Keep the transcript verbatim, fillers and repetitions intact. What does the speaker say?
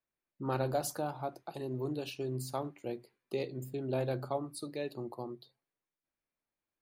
Madagaskar hat einen wunderschönen Soundtrack, der im Film leider kaum zur Geltung kommt.